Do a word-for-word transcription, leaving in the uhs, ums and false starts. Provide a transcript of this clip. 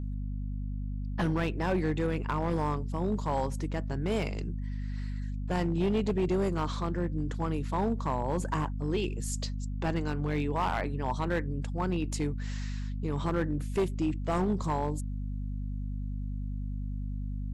and right now you're doing hour-long phone calls to get them in, then you need to be doing one hundred twenty phone calls at least, depending on where you are, you know, one hundred twenty to, you know, one hundred fifty phone calls